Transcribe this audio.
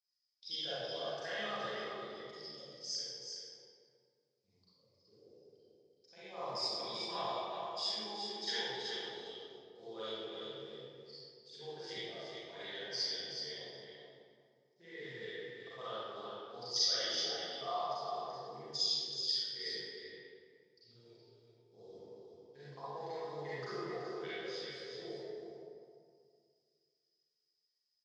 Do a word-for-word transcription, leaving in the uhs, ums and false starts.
聞いたことは台湾でよく聞いたんですよ。なんかそう台湾すごい今あの中国中国と交流が良くて中国人が結構入れたりするんですよ。でだからこうもっと近い将来にバーッとこう交流していくらしくて、で観光客向けに空港も作ってるらしいですよ。